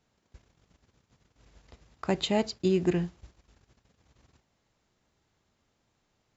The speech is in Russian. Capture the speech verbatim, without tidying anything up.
качать игры